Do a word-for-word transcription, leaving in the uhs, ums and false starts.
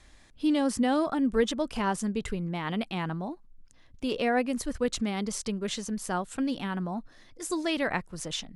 He knows no unbridgeable chasm between man and animal. The arrogance with which man distinguishes himself from the animal is the later acquisition.